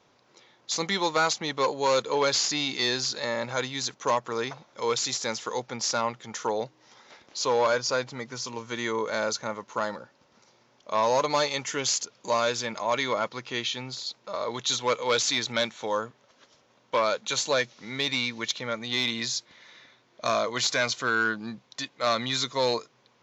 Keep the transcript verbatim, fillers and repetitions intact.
Some people have asked me about what O S C is and how to use it properly. O S C stands for Open Sound Control. So I decided to make this little video as kind of a primer. Uh, a lot of my interest lies in audio applications, uh, which is what O S C is meant for. But just like MIDI, which came out in the eighties, uh, which stands for uh, Musical